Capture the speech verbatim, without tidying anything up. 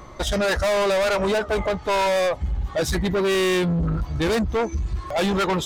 No ha dejado la vara muy alta en cuanto a ese tipo de, de eventos. Hay un reconocimiento